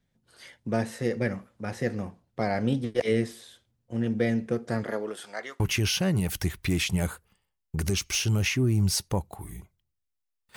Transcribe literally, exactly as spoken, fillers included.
Va a ser, bueno, va a ser no. Para mí ya es un invento tan revolucionario. Pocieszenie w tych pieśniach, gdyż przynosiły im spokój.